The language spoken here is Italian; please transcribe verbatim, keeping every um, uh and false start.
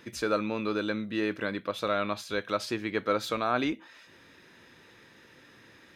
notizie dal mondo dell'N B A prima di passare alle nostre classifiche personali.